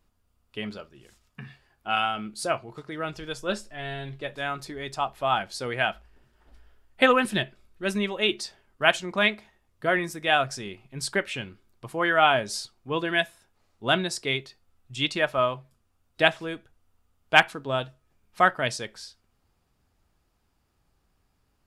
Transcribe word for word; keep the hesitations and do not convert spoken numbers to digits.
games of the year. Um, so we'll quickly run through this list and get down to a top five. So we have Halo Infinite, Resident Evil eight, Ratchet and Clank, Guardians of the Galaxy, Inscription, Before Your Eyes, Wildermyth, Lemnis Gate, G T F O, Deathloop, Back four Blood, Far Cry six,